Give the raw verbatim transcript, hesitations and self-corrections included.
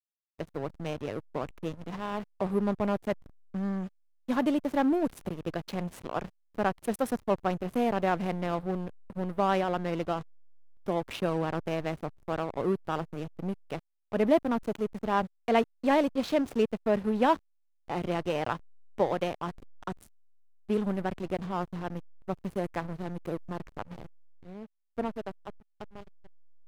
ett stort medieuppbåd kring det här. Och hur man på något sätt... Mm, jag hade lite sådär motstridiga känslor. För att förstås att folk var intresserade av henne och hon, hon var i alla möjliga talkshower och tv-soffor och, och uttalade sig jättemycket. Och det blev på något sätt lite sådär... Eller jag, är lite, jag skäms lite för hur jag reagerar på det. Att, att vill hon verkligen ha så här mycket... Varför söker hon så här mycket uppmärksamhet? Mm. På något sätt att, att, att man